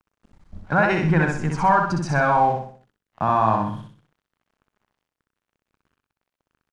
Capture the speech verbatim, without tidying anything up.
And I, again, it's, it's hard to tell. Um,